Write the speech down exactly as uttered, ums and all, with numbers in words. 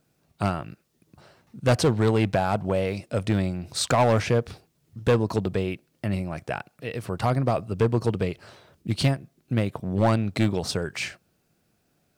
Um, that's a really bad way of doing scholarship, biblical debate, anything like that. If we're talking about the biblical debate, you can't make one Google search